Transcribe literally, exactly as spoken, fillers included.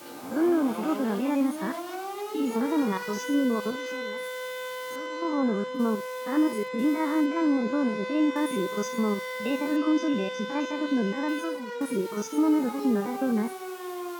どのような小道具が見られますか？日々様々なご質問をお送りしております。操作方法のご質問、アームズ、リンダーハンディラインなる道具の設定に関するご質問、データ取り込み処理で失敗した時のリカバリー操作に関するご質問など多岐にわたっております。